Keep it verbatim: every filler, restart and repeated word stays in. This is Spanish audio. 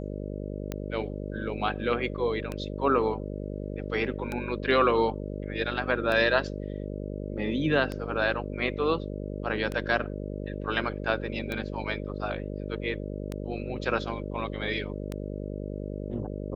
lo, lo más lógico ir a un psicólogo, después ir con un nutriólogo que me dieran las verdaderas medidas, los verdaderos métodos para yo atacar el problema que estaba teniendo en ese momento, ¿sabes? Siento que tuvo mucha razón con lo que me dijo.